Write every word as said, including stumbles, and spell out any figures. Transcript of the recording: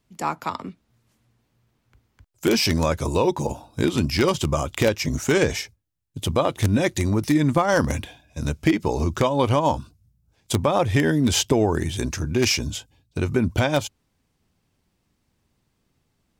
dot com. Fishing like a local isn't just about catching fish. It's about connecting with the environment and the people who call it home. It's about hearing the stories and traditions that have been passed.